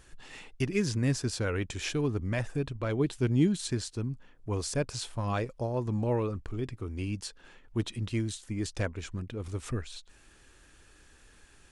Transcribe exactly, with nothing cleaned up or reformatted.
It is necessary to show the method by which the new system will satisfy all the moral and political needs which induced the establishment of the first.